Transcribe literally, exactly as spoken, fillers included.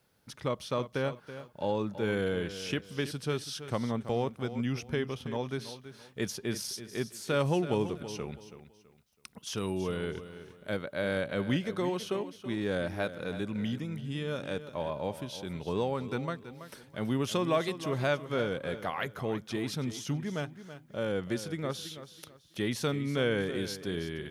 clubs out there, all the ship visitors coming on board with newspapers and all this. It's it's it's a whole world of its own. So uh, a, a week ago or so, we uh, had a little meeting here at our office in Rødovre in Denmark, and we were so lucky to have uh, a guy called Jason Zuidema uh, visiting us. Jason uh, is the